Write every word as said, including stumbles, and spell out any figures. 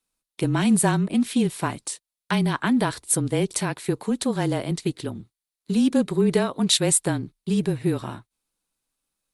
Gemeinsam in Vielfalt. Eine Andacht zum Welttag für kulturelle Entwicklung. Liebe Brüder und Schwestern, liebe Hörer.